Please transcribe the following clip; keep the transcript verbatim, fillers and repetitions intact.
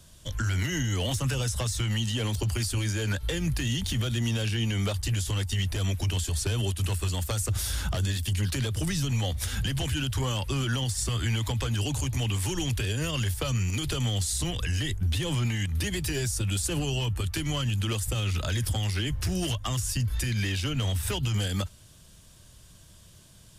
Le mur. On s'intéressera ce midi à l'entreprise cerisienne M T I qui va déménager une partie de son activité à Montcoutan-sur-Sèvre tout en faisant face à des difficultés d'approvisionnement. Les pompiers de Thouars, eux, lancent une campagne de recrutement de volontaires. Les femmes, notamment, sont les bienvenues. D V T S de Sèvres Europe témoignent de leur stage à l'étranger pour inciter les jeunes à en faire de même.